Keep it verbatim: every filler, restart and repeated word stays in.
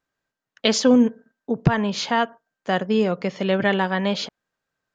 Es un Upanishad tardío que celebra la Ganesha.